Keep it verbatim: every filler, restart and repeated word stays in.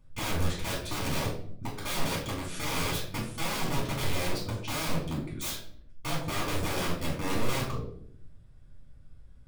He was kept the conduct of affairs in following the plans of John Ducas, a father in Morocco.